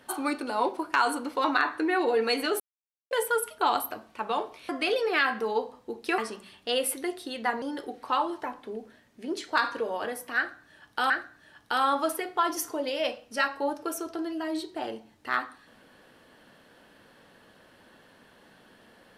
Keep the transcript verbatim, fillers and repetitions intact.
Muito não, por causa do formato do meu olho, mas eu sei pessoas que gostam, tá bom? O delineador, o que eu... é esse daqui, da minha, o Color Tattoo, vinte e quatro horas, tá? Uh, uh, você pode escolher de acordo com a sua tonalidade de pele, tá?